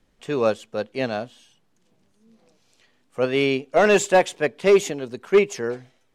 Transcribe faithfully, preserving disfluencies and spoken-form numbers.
to us, but in us. For the earnest expectation of the creature